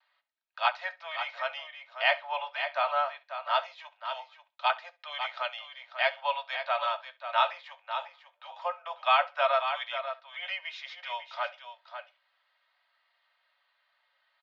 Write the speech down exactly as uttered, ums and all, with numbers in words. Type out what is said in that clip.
কাঠের তৈরি খানি এক বলদে টানা নালীযুক্ত কাঠের তৈরি খানি এক বলদে টানা নালীযুক্ত দুখণ্ড কাঠ দ্বারা তৈরি পিঁড়ি বিশিষ্ট খানি।